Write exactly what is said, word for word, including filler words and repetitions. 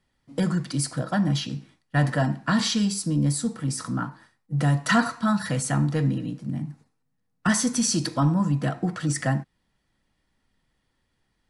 ეგვიპტის ქვეყანაში, რადგან არ შეისმინეს სუფრის ხმა და თაღფან ხესამდე მივიდნენ. ასეთი სიტყვა მოვიდა უფლისგან